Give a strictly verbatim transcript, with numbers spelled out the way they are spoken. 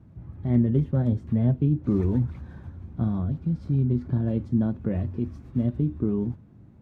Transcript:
And this one is navy blue. Uh, you can see this color, it's not black, it's navy blue.